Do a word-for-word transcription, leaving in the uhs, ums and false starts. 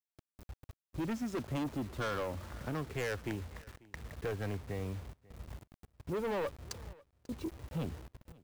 See, this is a painted turtle. I don't care if he does anything. Move him over. Did you? Hey.